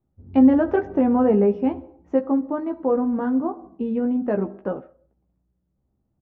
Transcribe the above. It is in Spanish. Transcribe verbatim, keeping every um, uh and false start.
En el otro extremo del eje se compone por un mango y un interruptor.